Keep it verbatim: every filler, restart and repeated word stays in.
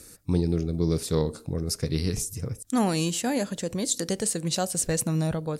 Мне нужно было все как можно скорее сделать. Ну, и еще я хочу отметить, что ты это совмещал со своей основной работой.